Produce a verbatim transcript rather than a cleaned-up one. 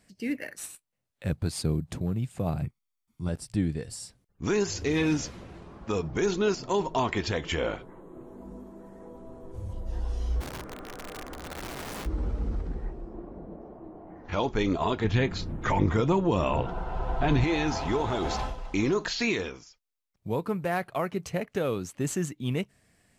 to do this. Episode twenty-five. Let's do this. This is The Business of Architecture. Helping architects conquer the world. And here's your host, Enoch Sears. Welcome back, Architectos. This is Enoch.